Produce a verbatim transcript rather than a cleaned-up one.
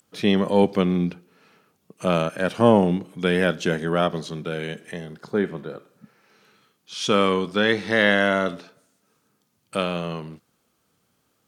team opened uh, at home. They had Jackie Robinson Day, and Cleveland did. So they had um,